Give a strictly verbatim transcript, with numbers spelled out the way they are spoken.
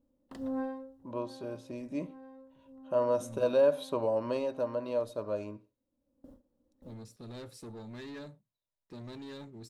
بص يا سيدي، خمسة آلاف سبعمية تمانية وسبعين. خمسة آلاف سبعمية تمانية